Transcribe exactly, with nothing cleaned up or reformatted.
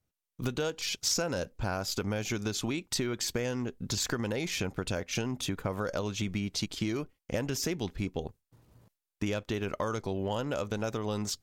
The Dutch Senate passed a measure this week to expand discrimination protection to cover L G B T Q and disabled people. The updated Article one of the Netherlands